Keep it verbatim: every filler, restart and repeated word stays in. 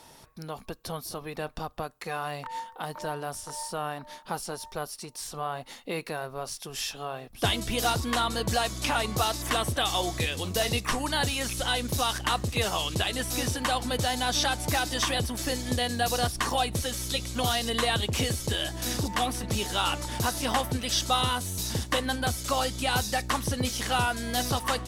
Noch betont so wie der Papagei. Alter, lass es sein. Hass als Platz die zwei. Egal was du schreibst. Dein Piratenname bleibt kein Bartpflasterauge. Und deine Cruna, die ist einfach abgehauen. Deine Skills sind auch mit deiner Schatzkarte schwer zu finden, denn da wo das Kreuz ist, liegt nur eine leere Kiste. Du Bronzepirat, hast hier hoffentlich Spaß. Denn an das Gold, ja, da kommst du nicht ran. Es verfolgt